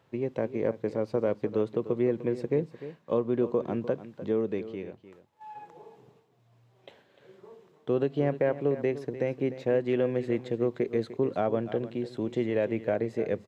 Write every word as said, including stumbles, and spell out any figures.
है ताकि आपके साथ साथ आपके दोस्तों को भी हेल्प मिल सके, और वीडियो को अंत तक जरूर देखिएगा। तो देखिए यहाँ पे आप लोग देख सकते हैं कि छह जिलों में शिक्षकों के स्कूल आवंटन की सूची जिलाधिकारी से